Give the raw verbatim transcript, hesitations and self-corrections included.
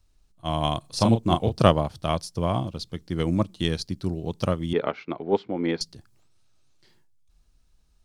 A samotná otrava vtáctva, respektíve úmrtie z titulu otravy, je až na ôsmom mieste.